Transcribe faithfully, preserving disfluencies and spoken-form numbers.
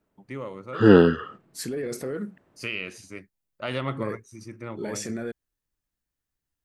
Emotiva, güey, ¿sabes? Ah, ¿Sí la llegaste a ver? Sí, sí, sí. Ah, ya me La, acordé. Sí, sí, tengo la como escena de